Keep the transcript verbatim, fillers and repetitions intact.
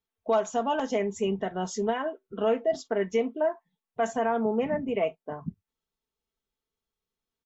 Qualsevol agència internacional, Reuters per exemple, passarà el moment en directe.